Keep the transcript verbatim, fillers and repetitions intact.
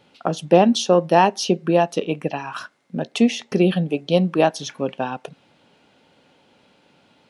As bern soldaatske boarte ik graach, mar thús krigen wy gjin boartersguodwapen.